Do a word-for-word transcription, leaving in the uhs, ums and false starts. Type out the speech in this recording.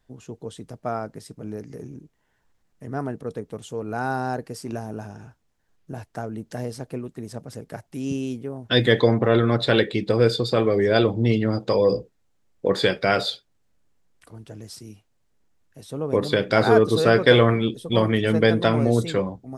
sus cositas para que si para el, el, el, mama, el protector solar, que si la, la- las tablitas esas que él utiliza para hacer castillo. Hay que comprarle unos chalequitos de esos salvavidas a los niños, a todos, por si acaso. Cónchale, sí. Eso lo Por venden si muy acaso, barato. tú Eso de sabes que los, protector, eso los como niños cerca inventan como de cinco, mucho. como